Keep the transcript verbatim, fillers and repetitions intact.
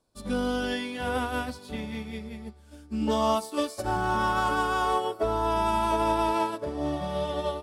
Ganhaste nosso Salvador.